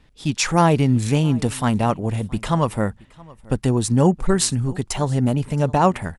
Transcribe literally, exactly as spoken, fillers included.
He tried in vain to find out what had become of her, but there was no person who could tell him anything about her.